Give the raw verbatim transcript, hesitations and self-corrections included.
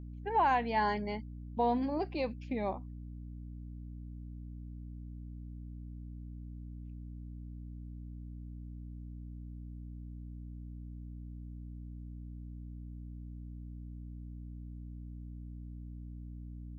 etkisi var yani. Bağımlılık yapıyor.